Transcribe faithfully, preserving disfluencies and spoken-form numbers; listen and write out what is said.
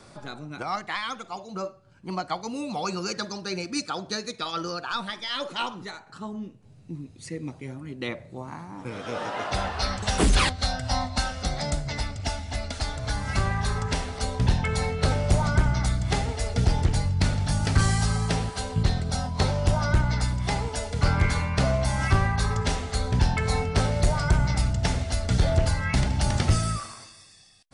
Dạ vâng ạ. Rồi trả áo cho cậu cũng được. Nhưng mà cậu có muốn mọi người ở trong công ty này biết cậu chơi cái trò lừa đảo hai cái áo không? Dạ không. Xem mặc cái áo này đẹp quá.